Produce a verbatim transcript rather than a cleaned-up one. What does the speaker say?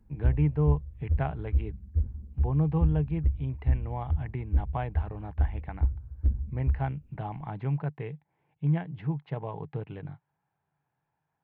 ᱜᱟᱹᱰᱤ ᱫᱚ ᱮᱴᱟᱜ ᱞᱟᱹᱜᱤᱫ ᱵᱚᱱᱚᱫᱚᱞ ᱞᱟᱹᱜᱤᱫ ᱤᱧ ᱴᱷᱮᱱ ᱱᱚᱶᱟ ᱟᱹᱰᱤ ᱱᱟᱯᱟᱭ ᱫᱷᱟᱨᱚᱱᱟ ᱛᱟᱦᱮᱸ ᱠᱟᱱᱟ, ᱢᱮᱱᱠᱷᱟᱱ ᱫᱟᱢ ᱟᱸᱡᱚᱢ ᱠᱟᱛᱮ ᱤᱧᱟᱹᱜ ᱡᱷᱩᱸᱠ ᱪᱟᱵᱟ ᱩᱛᱟᱹᱨ ᱞᱮᱱᱟ ᱾